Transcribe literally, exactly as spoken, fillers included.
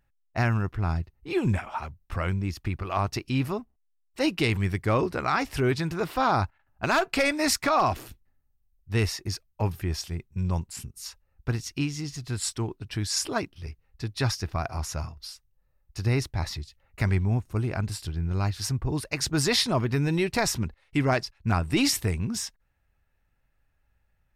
Aaron replied, "You know how prone these people are to evil. They gave me the gold, and I threw it into the fire, and out came this calf." This is obviously nonsense, but it's easy to distort the truth slightly to justify ourselves. Today's passage can be more fully understood in the light of Saint Paul's exposition of it in the New Testament. He writes, "Now these things